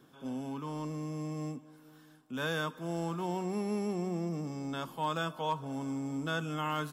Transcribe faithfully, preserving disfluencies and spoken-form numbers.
ليقولن خلقهن العزيز